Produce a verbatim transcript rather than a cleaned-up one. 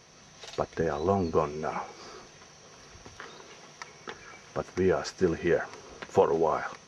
but they are long gone now. But we are still here for a while.